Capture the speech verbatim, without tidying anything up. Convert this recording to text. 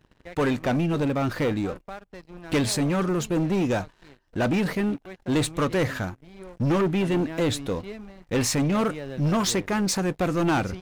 por el camino del Evangelio. Que el Señor los bendiga, la Virgen les proteja. No olviden esto, el Señor no se cansa de perdonar.